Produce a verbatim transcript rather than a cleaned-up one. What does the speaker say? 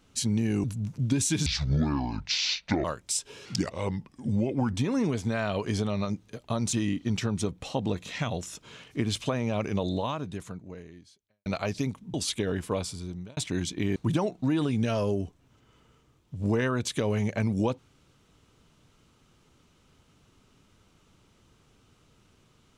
It's new. This is where it starts. Yeah. Um, what we're dealing with now is an uncertainty in terms of public health. It is playing out in a lot of different ways. And I think what's scary for us as investors is we don't really know where it's going and what